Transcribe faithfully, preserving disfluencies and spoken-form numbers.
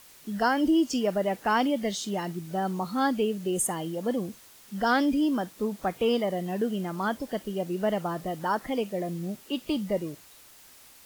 ಗಾಂಧೀಜಿಯವರ ಕಾರ್ಯದರ್ಶಿಯಾಗಿದ್ದ ಮಹಾದೇವ್ ದೇಸಾಯಿಯವರು ಗಾಂಧಿ ಮತ್ತು ಪಟೇಲರ ನಡುವಿನ ಮಾತುಕತೆಯ ವಿವರವಾದ ದಾಖಲೆಗಳನ್ನು ಇಟ್ಟಿದ್ದರು.